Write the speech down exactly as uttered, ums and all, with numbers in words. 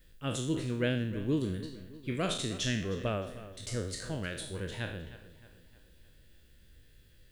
After looking around in bewilderment, he rushed to the chamber above to tell his comrades what had happened.